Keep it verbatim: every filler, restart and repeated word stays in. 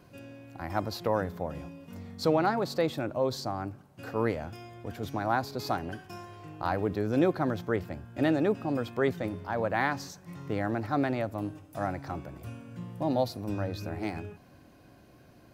I have a story for you. So when I was stationed at Osan, Korea, which was my last assignment, I would do the newcomers briefing. And in the newcomers briefing, I would ask the airmen how many of them are unaccompanied. Well, most of them raised their hand.